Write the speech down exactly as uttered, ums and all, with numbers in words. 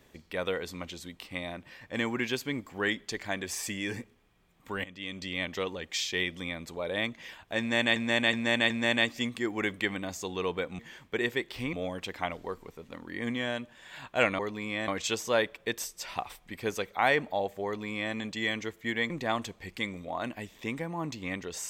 together as much as we can. And it would have just been great to kind of see Brandi and D'Andra like shade Leanne's wedding, and then and then and then and then I think it would have given us a little bit more. But if it came more to kind of work with the reunion, I don't know, or Leanne, it's just like, it's tough because like I'm all for Leanne and D'Andra feuding. Down to picking one, I think I'm on D'Andra's